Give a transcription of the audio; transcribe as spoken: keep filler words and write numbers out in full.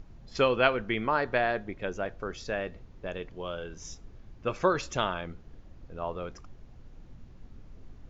So that would be my bad because I first said that it was the first time, and although it's